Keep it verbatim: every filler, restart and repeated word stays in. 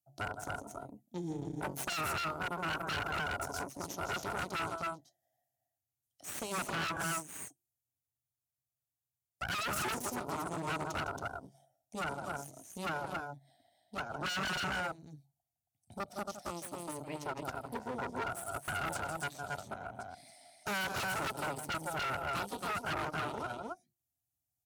that sort of thing. Mm-hmm. And so I don't like that attitude to control. I don't, I don't see it as, I just don't want to be on a problem. Yeah, yeah, yeah. Well, um, we'll probably see some great job about it. Um,